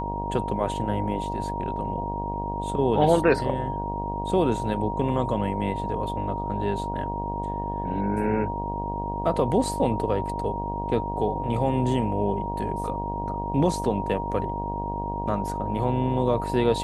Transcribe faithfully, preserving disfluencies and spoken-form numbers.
ちょっとマシなイメージですけれども。そうですね。あ、本当ですか？そうですね。僕の中のイメージではそんな感じですね。うーん。あとはボストンとか行くと結構日本人も多いというか、ボストンってやっぱりなんですかね、日本の学生が